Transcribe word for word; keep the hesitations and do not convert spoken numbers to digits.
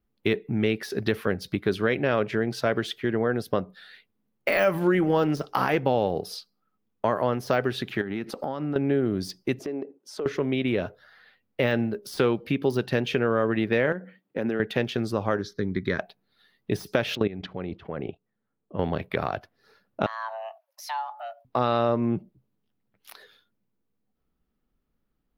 it makes a difference, because right now during Cybersecurity Awareness Month, everyone's eyeballs are on cybersecurity. It's on the news, it's in social media. And so people's attention are already there, and their attention's the hardest thing to get, especially in twenty twenty. Oh my God. Um, so, um,